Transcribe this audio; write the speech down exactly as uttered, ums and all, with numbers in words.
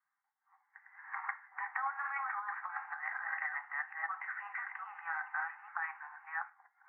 The tournament was won by Raja Who defeated Kim Ya in the final.